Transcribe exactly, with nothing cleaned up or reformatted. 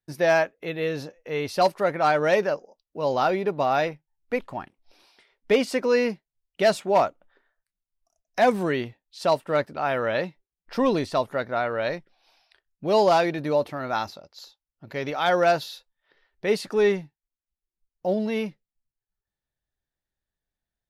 is that it is a self-directed I R A that will allow you to buy Bitcoin. Basically, guess what? Every self-directed I R A, truly self-directed I R A, will allow you to do alternative assets. Okay, the I R S basically only